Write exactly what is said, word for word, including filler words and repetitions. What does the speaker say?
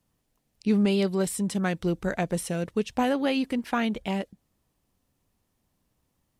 You may have listened to my blooper episode, which, by the way, you can find at